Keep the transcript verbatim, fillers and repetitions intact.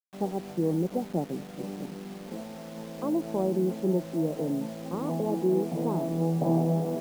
Kooperation mit der Fördungsstiftung. Alle Folgen findet ihr im A R D Sound.